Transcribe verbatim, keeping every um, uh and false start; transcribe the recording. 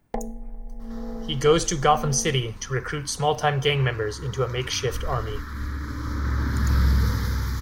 He goes to Gotham City to recruit small-time gang members into a makeshift army.